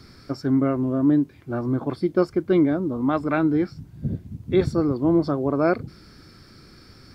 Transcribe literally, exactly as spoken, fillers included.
a sembrar nuevamente. Las mejorcitas que tengan, las más grandes, esas las vamos a guardar